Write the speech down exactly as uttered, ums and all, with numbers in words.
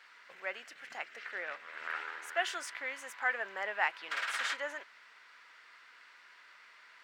ready to protect the crew. Specialist Cruz is part of a medevac unit, so she doesn't